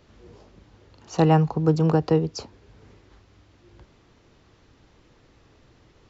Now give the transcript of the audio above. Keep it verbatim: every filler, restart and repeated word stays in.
солянку будем готовить